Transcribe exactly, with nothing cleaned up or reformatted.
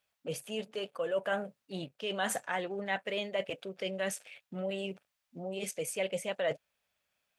vestirte, colocan y qué más, alguna prenda que tú tengas muy, muy especial que sea para